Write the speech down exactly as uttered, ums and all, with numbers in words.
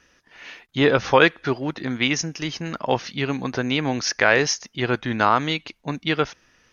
Ihr Erfolg beruht im Wesentlichen auf ihrem Unternehmungsgeist, ihrer Dynamik und ihrer